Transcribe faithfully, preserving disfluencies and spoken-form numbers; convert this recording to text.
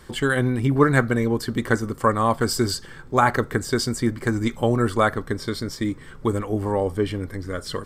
And he wouldn't have been able to because of the front office's lack of consistency, because of the owner's lack of consistency with an overall vision and things of that sort.